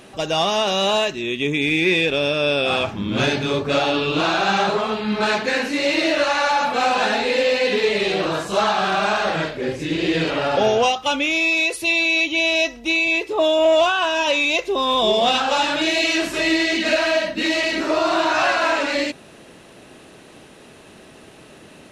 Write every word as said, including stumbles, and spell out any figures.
قداته أحمدك اللهم كثيرا فوائلي وصارت كثيرا وقميصي جديت وآيت وقميصي جديت